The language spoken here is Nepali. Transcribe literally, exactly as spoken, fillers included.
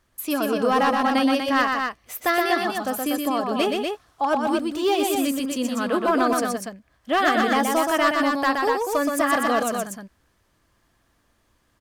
सिंहहरूद्वारा बनाइएका स्थानीय हस्तशिल्पहरूले अद्वितीय स्मृति चिन्हहरू बनाउँछन् र हामीलाई सकारात्मकताको सञ्चार गर्छन्।